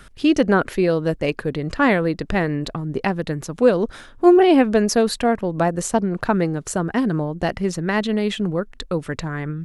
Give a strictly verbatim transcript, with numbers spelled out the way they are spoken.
He did not feel that they could entirely depend on the evidence of Will, who may have been so startled by the sudden coming of some animal that his imagination worked overtime.